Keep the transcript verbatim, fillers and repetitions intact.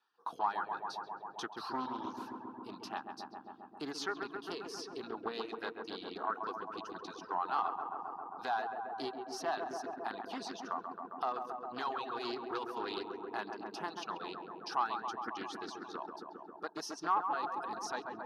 requirement to prove intent. It is certainly the case in the way that the article of impeachment is drawn up, that it says and accuses Trump of knowingly, willfully, and intentionally trying to produce this result. But this is not like an incitement